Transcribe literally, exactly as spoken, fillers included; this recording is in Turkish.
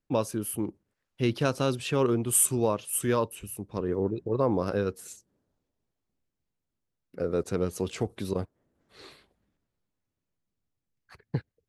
bahsediyorsun? Heykel tarzı bir şey var. Önünde su var. Suya atıyorsun parayı. Or oradan mı? Evet. Evet evet, o çok güzel.